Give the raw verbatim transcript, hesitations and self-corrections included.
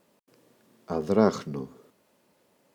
αδράχνο